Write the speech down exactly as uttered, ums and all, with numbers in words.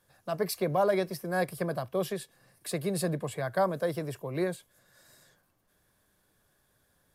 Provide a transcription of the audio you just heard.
να παίξει και μπάλα, γιατί στην ΑΕΚ είχε μεταπτώσεις. Ξεκίνησε εντυπωσιακά, μετά είχε δυσκολίες.